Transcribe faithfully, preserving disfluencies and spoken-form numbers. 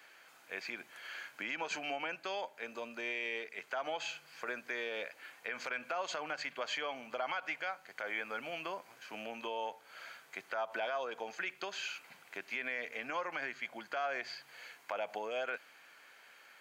Es decir, vivimos un momento en donde estamos frente, enfrentados a una situación dramática que está viviendo el mundo. Es un mundo que está plagado de conflictos, que tiene enormes dificultades para poder